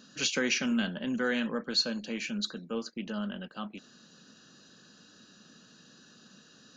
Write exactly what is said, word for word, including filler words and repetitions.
Registration and invariant representations could both be done in a computation.